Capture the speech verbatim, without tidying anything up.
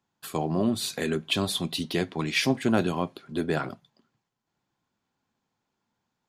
Performance, elle obtient son ticket pour les Championnats d'Europe de Berlin.